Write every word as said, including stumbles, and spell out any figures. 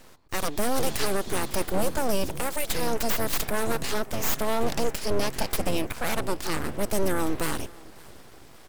At Ability Chiropractic, we believe every child deserves to grow up healthy, strong, and connected to the incredible power within their own body.